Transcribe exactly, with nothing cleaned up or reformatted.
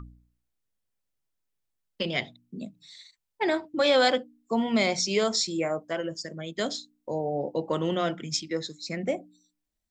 Genial, genial. Bueno, voy a ver cómo me decido si adoptar a los hermanitos o, o con uno al principio es suficiente.